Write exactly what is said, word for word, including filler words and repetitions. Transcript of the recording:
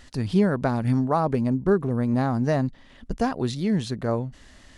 to hear about him robbing and burglaring now and then, but that was years ago.